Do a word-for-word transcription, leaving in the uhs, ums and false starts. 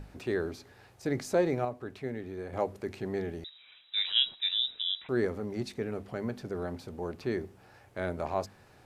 volunteers. It's an exciting opportunity to help the community. Three of them each get an appointment to the R E M S A board too, and the hospital